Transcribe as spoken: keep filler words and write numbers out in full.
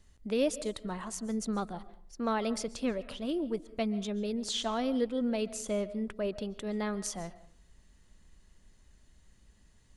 There stood my husband's mother, smiling satirically, with Benjamin's shy little maidservant waiting to announce her.